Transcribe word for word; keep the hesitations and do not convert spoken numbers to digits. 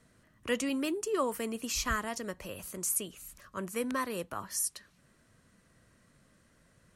Rydw i'n mynd i ofyn iddi siarad am y peth yn syth, ond ddim ar e-bost.